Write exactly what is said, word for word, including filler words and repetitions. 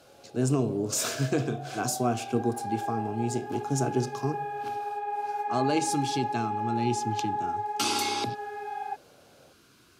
There's no rules. That's why I struggle to define my music, because I just can't. I'll lay some shit down. I'm gonna lay some shit down.